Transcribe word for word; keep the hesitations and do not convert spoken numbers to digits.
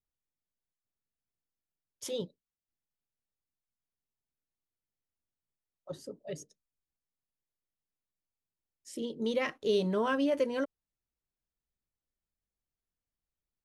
Sí, por supuesto. Sí, mira, eh, no había tenido